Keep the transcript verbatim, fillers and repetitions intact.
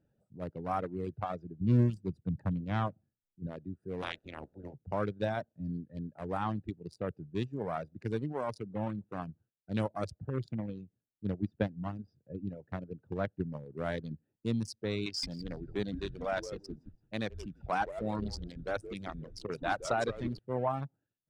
like a lot of really positive news that's been coming out. You know, I do feel like, you know, we're part of that and, and allowing people to start to visualize, because I think we're also going from, I know us personally, you know, we spent months, uh, you know, kind of in collector mode, right? And in the space, and, you know, we've been in digital assets and N F T platforms and investing on the, sort of that side of things for a while.